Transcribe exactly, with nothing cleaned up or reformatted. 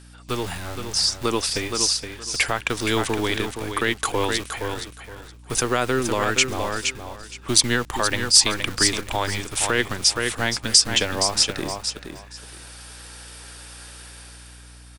Little hands, little face, little face attractively overweighted by great coils of hair, with a rather large mouth, whose mere parting seemed to breathe upon you the fragrance of frankness and generosity.